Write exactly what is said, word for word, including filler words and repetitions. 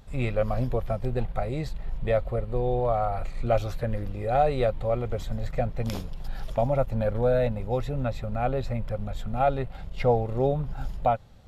y de las más importantes del país, de acuerdo a la sostenibilidad y a todas las versiones que han tenido. Vamos a tener rueda de negocios nacionales e internacionales, showroom,